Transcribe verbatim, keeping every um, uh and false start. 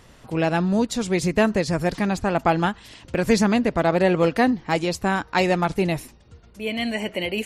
Muchos visitantes se acercan hasta La Palma precisamente para ver el volcán. Allí está Aida Martínez. Vienen desde Tenerife